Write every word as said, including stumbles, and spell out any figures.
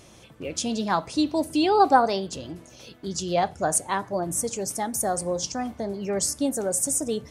We are changing how people feel about aging. E G F plus apple and citrus stem cells will strengthen your skin's elasticity